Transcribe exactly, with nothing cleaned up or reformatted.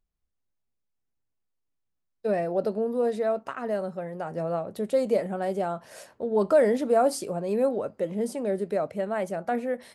对，我的工作是要大量的和人打交道，就这一点上来讲，我个人是比较喜欢的，因为我本身性格就比较偏外向，但是